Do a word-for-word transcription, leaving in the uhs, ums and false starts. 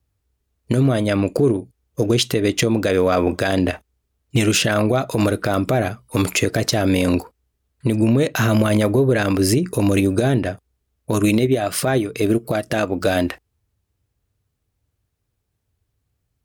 n'omwanya mukuru ogw'ekitebe ky'omugabe wa Buganda. Nirushangwa omuri Kampala omu kicweka kya Mengo. Ni gumwe aha mwanya gw'oburambuzi omuri Uganda orwine ebyafaayo ebirikwata aha Buganda.